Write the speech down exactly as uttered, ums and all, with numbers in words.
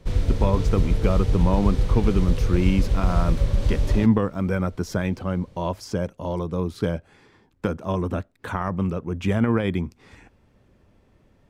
The bogs that we've got at the moment, cover them in trees and get timber, and then at the same time offset all of those uh, that all of that carbon that we're generating.